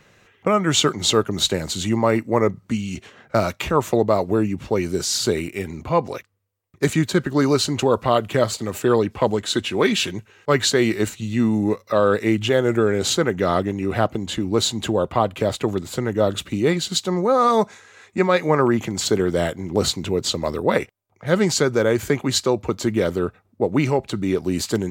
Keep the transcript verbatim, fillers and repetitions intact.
But under certain circumstances, you might want to be uh, careful about where you play this, say, in public. If you typically listen to our podcast in a fairly public situation, like say if you are a janitor in a synagogue and you happen to listen to our podcast over the synagogue's P A system, well, you might want to reconsider that and listen to it some other way. Having said that, I think we still put together what we hope to be at least an